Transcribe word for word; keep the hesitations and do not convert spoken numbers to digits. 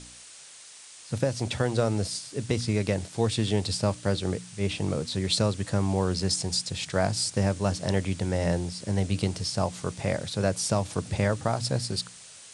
So fasting turns on this, it basically, again, forces you into self-preservation mode. So your cells become more resistant to stress, they have less energy demands, and they begin to self-repair. So that self-repair process is